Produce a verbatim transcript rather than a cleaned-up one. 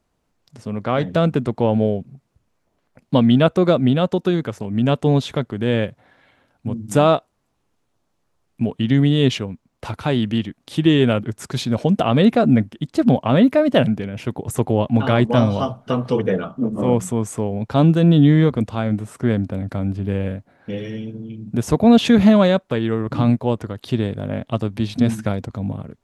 そのはい。外灘ってとこはもう、まあ、港が、港というか、その港の近くで、もううん。ザ、もうイルミネーション、高いビル、綺麗な美しいの、本当アメリカ、なんか言っちゃもうアメリカみたいなんだよね、そこ、そこは、もうあ、マンハ外灘は。ッタン島みたいな。うん。そうそうそう、もう完全にニューヨークのタイムズスクエアみたいな感じで、えー、で、そこの周辺はやっぱいろいろ観光とか綺麗だね。あとビジネスうん。街とかもある。